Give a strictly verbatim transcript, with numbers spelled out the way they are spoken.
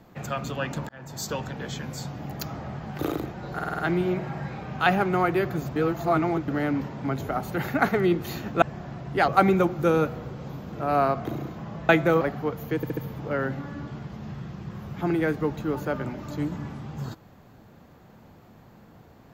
in terms of like compared to still conditions? Uh, I mean, I have no idea because Belarus, I know he ran much faster. I mean, like, yeah, I mean the the uh, like the like what fifth or how many guys broke two oh seven? Two.